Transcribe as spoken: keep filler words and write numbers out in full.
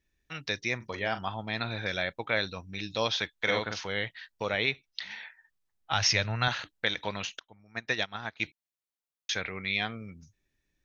bastante tiempo ya, más o menos desde la época del dos mil doce, creo que fue por ahí, hacían unas, pele- cono- comúnmente llamadas aquí, se reunían